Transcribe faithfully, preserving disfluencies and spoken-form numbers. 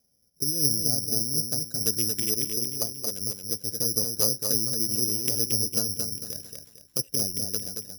Bu yayında dönmüş hakkında bilgileri bölüm başkanımız Profesör Doktor Sayın Bilgi Bilgi Hocamızdan dinleyeceğiz. Hoş geldiniz hocam.